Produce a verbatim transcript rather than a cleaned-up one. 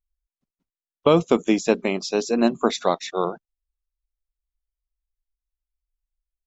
Both of these advances in infrastructure